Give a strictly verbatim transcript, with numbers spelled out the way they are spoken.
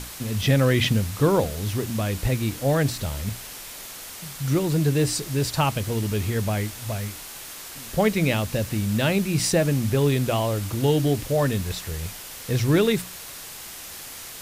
A Generation of Girls, written by Peggy Orenstein, drills into this this topic a little bit here by by pointing out that the ninety-seven billion dollars global porn industry is really